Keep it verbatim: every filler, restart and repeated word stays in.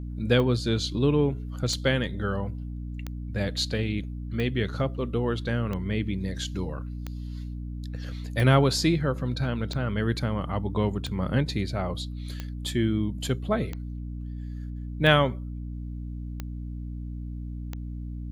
There was this little Hispanic girl that stayed maybe a couple of doors down or maybe next door. And I would see her from time to time, every time I would go over to my auntie's house to to play. Now,